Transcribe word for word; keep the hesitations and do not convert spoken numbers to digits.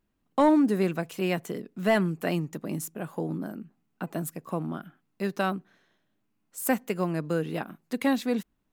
Om du vill vara kreativ, vänta inte på inspirationen att den ska komma. Utan sätt igång och börja. Du kanske vill